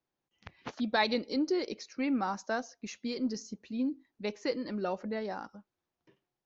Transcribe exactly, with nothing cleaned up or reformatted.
Die bei den Intel Extreme Masters gespielten Disziplinen wechselten im Laufe der Jahre.